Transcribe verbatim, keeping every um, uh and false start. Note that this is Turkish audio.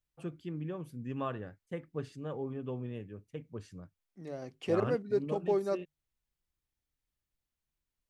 çok kim biliyor musun? Di Maria. Tek başına oyunu domine ediyor. Tek başına. Ya Yani Kerem'e bile bunların top oynat hepsi